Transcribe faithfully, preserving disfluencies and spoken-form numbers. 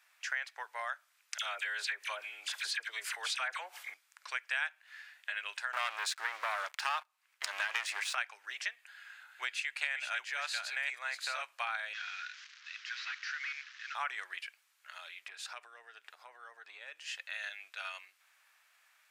transport bar, uh, there is a button specifically for cycle. You click that, and it'll turn on this green bar up top, and that is your cycle region, which you can which adjust the length of by uh, just like trimming an audio region. Uh, you just hover over the hover over the edge, and um,